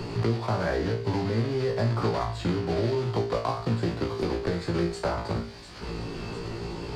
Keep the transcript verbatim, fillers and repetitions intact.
Bulgarije, Roemenië en Kroatië behoren tot de achtentwintig Europese lidstaten.